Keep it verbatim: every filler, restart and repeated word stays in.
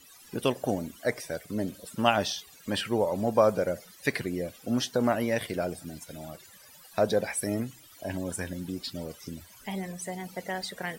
يطلقون أكثر من اثني عشر مشروع ومبادرة فكرية ومجتمعية خلال ثمان سنوات. هاجر حسين، أهلا وسهلا بيك، نورتينا. أهلا وسهلا فتاة، شكرا